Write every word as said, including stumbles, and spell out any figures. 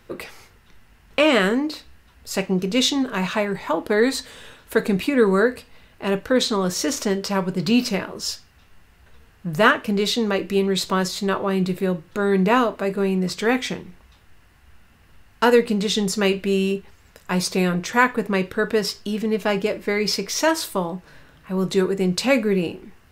Okay. And second condition, I hire helpers for computer work and a personal assistant to help with the details. That condition might be in response to not wanting to feel burned out by going in this direction. Other conditions might be, I stay on track with my purpose even if I get very successful. I will do it with integrity.